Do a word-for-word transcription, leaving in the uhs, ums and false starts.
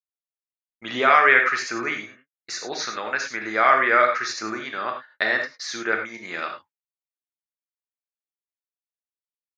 Miliaria crystalline is also known as Miliaria crystallina and Pseudaminia.